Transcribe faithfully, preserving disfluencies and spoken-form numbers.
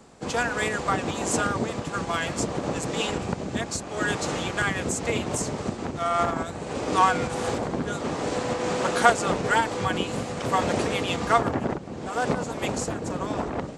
generated by these uh, wind turbines is being exported to the United States uh, on because of grant money from the Canadian government. Now that doesn't make sense at all.